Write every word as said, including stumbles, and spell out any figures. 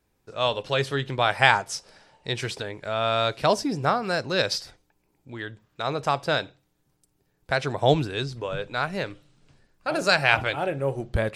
Oh, the place where you can buy hats. Interesting. Uh, Kelsey's not on that list. Weird. Not in the top ten. Patrick Mahomes is, but not him. How does that happen? I, I didn't know who Patrick